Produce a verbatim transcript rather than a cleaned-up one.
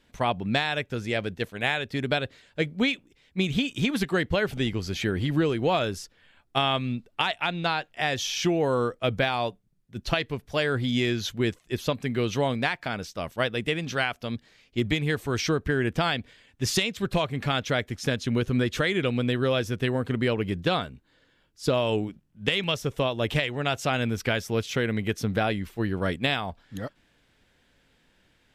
problematic? Does he have a different attitude about it? Like we, I mean, he he was a great player for the Eagles this year. He really was. Um, I, I'm not as sure about the type of player he is with if something goes wrong, that kind of stuff, right? Like they didn't draft him. He had been here for a short period of time. The Saints were talking contract extension with him. They traded him when they realized that they weren't going to be able to get done. So they must have thought like, hey, we're not signing this guy, so let's trade him and get some value for you right now. Yep.